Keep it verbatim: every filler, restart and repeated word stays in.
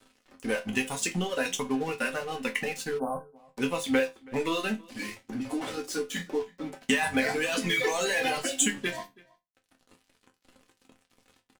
Ja, men det er faktisk ikke noget, der er Toblerone, der er der noget, der knaser jo meget. Jeg ved faktisk, hvad nogen ved det? Nej, men de er gode til at tykke på den. Ja, man kan jo gøre sådan en bolle af det, og så tykke det.